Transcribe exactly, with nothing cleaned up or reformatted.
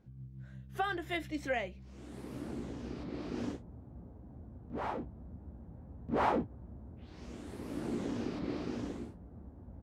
Found a fifty-three.